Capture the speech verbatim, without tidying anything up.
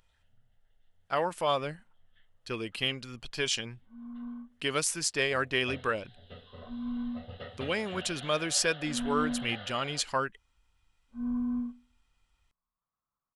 Our Father, till they came to the petition, give us this day our daily bread. The way in which his mother said these words made Johnny's heart